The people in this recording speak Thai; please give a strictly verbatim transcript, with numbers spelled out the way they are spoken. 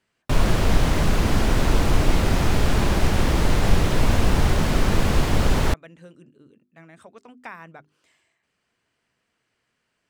บันเทิงอื่นๆดังนั้นเขาก็ต้องการแบบ